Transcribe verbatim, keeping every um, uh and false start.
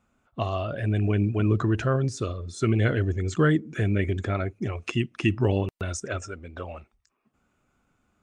Uh, and then when when Luka returns, uh, assuming everything's great, then they can kind of you know keep keep rolling as as they've been doing.